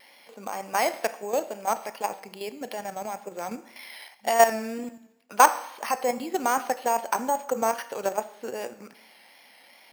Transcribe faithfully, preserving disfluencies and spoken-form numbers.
zum einen Meisterkurs und Masterclass gegeben mit deiner Mama zusammen. Ähm, was hat denn diese Masterclass anders gemacht oder was, äh,